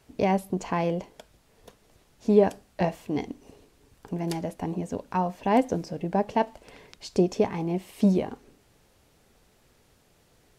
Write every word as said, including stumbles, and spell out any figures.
ersten Teil hier öffnen. Und wenn er das dann hier so aufreißt und so rüberklappt, steht hier eine vier.